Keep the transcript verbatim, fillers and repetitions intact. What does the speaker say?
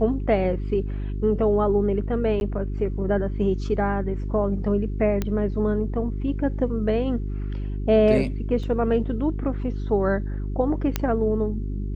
acontece. Então, o aluno ele também pode ser convidado a se retirar da escola, então ele perde mais um ano. Então, fica também é, esse questionamento do professor, como que esse aluno